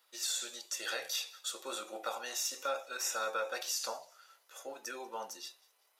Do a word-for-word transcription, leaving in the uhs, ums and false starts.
Sunni-Tehreek s'oppose au groupe armé Sipah-e-Sahaba Pakistan, pro-Deobandi.